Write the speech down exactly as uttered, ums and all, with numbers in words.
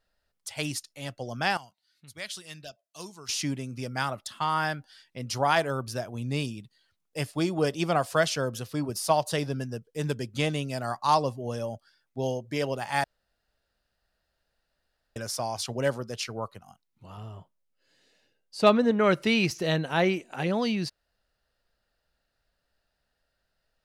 taste ample amount. So we actually end up overshooting the amount of time and dried herbs that we need. If we would, even our fresh herbs, if we would saute them in the in the beginning in our olive oil, we'll be able to add a sauce or whatever that you're working on. Wow. So I'm in the Northeast, and I, I only use